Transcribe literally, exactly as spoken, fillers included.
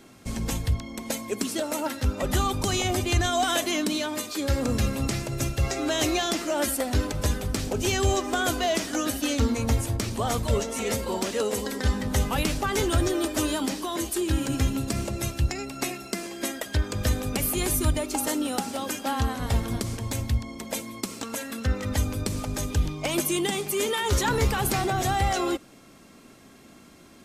Ebisa odoko ye dina wade mi acho Menyan cross Odi u fa bedroom fienint Wa go tie kodo Oy pani no ni kuya mu konti Messi esi oda chisani odoba Enti ninety-nine Jamaica sanodo